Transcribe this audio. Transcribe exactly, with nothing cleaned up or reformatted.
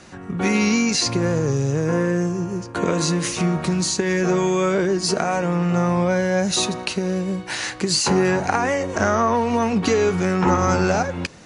Be scared, 'cause if you can say the words, I don't know why I should care. 'Cause here I am, I'm giving all I